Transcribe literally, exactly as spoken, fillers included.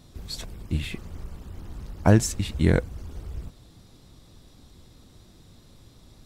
Ich, als ich ihr